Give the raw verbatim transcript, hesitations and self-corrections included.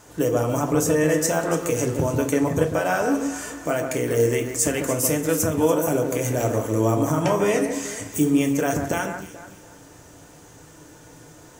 Le vamos a proceder a echar lo que es el fondo que hemos preparado para que le de, se le concentre el sabor a lo que es el arroz. Lo vamos a mover y mientras tanto